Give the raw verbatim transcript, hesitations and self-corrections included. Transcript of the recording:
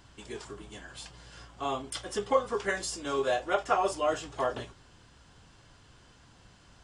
be good for beginners. Um, it's important for parents to know that reptiles, large and part, make